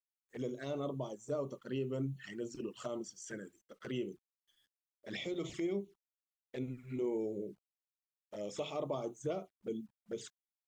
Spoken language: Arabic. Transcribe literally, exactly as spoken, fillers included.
الى الان اربع اجزاء وتقريبا حينزلوا الخامس السنه دي تقريبا. الحلو فيه انه صح اربع اجزاء بس